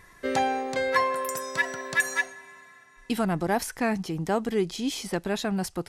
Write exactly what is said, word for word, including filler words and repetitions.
Iwona Borawska, dzień dobry. Dziś zapraszam na spotkanie